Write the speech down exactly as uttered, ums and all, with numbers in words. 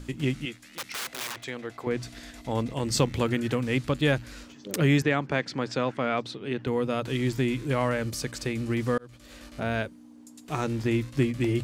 you, you, you two hundred quid on, on some plugin you don't need. But yeah, I use the Ampex myself. I absolutely adore that. I use the, the R M sixteen reverb uh, and the, the, the